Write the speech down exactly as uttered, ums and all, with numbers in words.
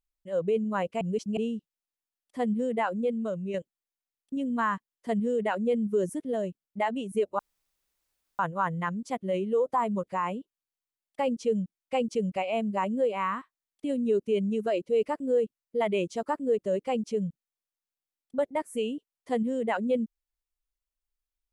ở bên ngoài cảnh ngươi nghe đi. Thần hư đạo nhân mở miệng. Nhưng mà, thần hư đạo nhân vừa dứt lời, đã bị Diệp Oản Oản nắm chặt lấy lỗ tai một cái. Canh chừng, canh chừng cái em gái ngươi á, tiêu nhiều tiền như vậy thuê các ngươi, là để cho các ngươi tới canh chừng. Bất đắc dĩ, thần hư đạo nhân